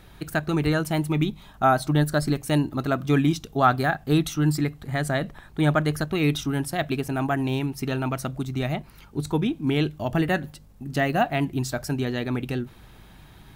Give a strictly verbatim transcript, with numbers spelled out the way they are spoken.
देख सकते हो मटेरियल साइंस में भी स्टूडेंट्स का सिलेक्शन मतलब जो लिस्ट वो आ गया, एट स्टूडेंट सिलेक्ट है शायद, तो यहाँ पर देख सकते हो एट स्टूडेंट्स है, application number, name, serial number सब कुछ दिया है। उसको भी मेल ऑफर लेटर जाएगा एंड इंस्ट्रक्शन दिया जाएगा मेडिकल